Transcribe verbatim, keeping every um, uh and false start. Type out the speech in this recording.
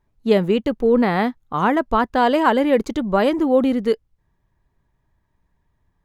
என் வீட்டு பூனை ஆள பாத்தாலே அலறி அடிச்சுட்டு பயந்து ஓடிருது.